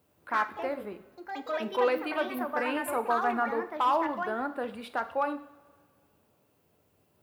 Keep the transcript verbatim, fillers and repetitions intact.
Cap T V. Em coletiva de imprensa, o governador Paulo Dantas destacou a